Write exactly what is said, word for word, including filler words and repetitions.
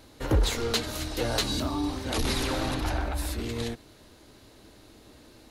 truth, yeah, I know that we all have fear.